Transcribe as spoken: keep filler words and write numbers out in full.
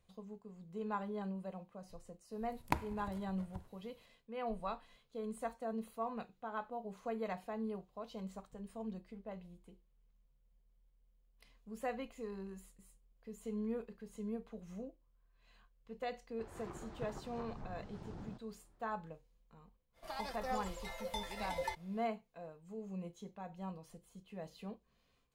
d'entre vous que vous démarriez un nouvel emploi sur cette semaine, démarriez un nouveau projet, mais on voit qu'il y a une certaine forme, par rapport au foyer, à la famille et aux proches, il y a une certaine forme de culpabilité. Vous savez que, que c'est mieux, que c'est mieux pour vous. Peut-être que cette situation euh, était plutôt stable. Hein. Concrètement, elle était plutôt stable. Mais euh, vous, vous n'étiez pas bien dans cette situation.